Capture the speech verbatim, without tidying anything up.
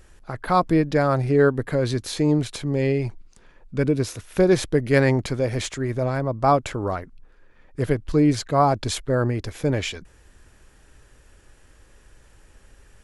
I copy it down here because it seems to me that it is the fittest beginning to the history that I am about to write, if it please God to spare me to finish it.